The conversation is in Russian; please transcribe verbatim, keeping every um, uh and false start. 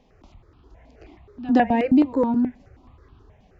давай бегом